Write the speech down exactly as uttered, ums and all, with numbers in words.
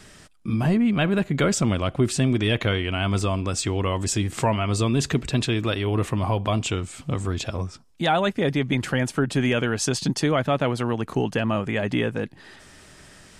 Maybe maybe they could go somewhere like we've seen with the Echo. You know, Amazon lets you order obviously from Amazon. This could potentially let you order from a whole bunch of, of retailers. Yeah, I like the idea of being transferred to the other assistant too. I thought that was a really cool demo. The idea that